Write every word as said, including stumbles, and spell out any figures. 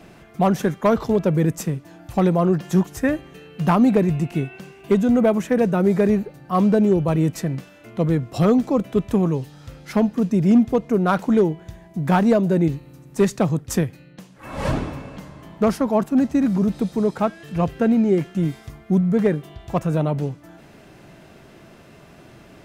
মানুষের ক্রয় ক্ষমতা বেড়েছে, ফলে মানুষ ঝুঁকছে দামি গাড়ির দিকে। এজন্য ব্যবসায়ীরা দামি গাড়ির আমদানিও বাড়িয়েছেন। তবে ভয়ঙ্কর তথ্য হলো, সম্প্রতি ঋণপত্র না খুলেও গাড়ি আমদানির চেষ্টা হচ্ছে। দর্শক, অর্থনীতির গুরুত্বপূর্ণ খাত রপ্তানি নিয়ে একটি উদ্বেগের কথা জানাবো।